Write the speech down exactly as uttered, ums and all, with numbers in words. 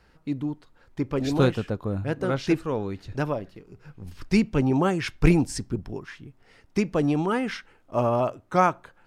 идут. Ты понимаешь? Что это такое? Это расшифровывайте. Ты, давайте. Ты понимаешь принципы Божьи. Ты понимаешь, э, как